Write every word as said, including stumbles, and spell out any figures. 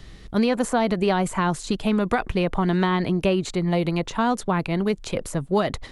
On the other side of the ice house, she came abruptly upon a man engaged in loading a child's wagon with chips of wood.